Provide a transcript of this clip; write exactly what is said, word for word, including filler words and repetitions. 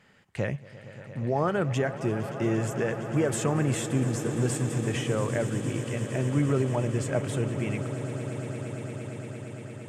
Okay? One objective is that we have so many students that listen to this show every week, and, and we really wanted this episode to be an